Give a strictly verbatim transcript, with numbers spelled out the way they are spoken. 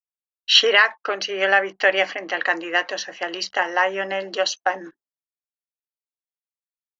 Chirac consiguió la victoria frente al candidato socialista Lionel Jospin.